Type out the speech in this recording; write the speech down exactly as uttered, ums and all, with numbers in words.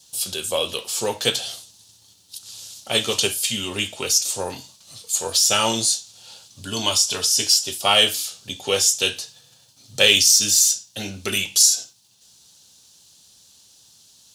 of the Waldorf Rocket. I got a few requests from for sounds. Bluemaster sixty-five requested basses and bleeps.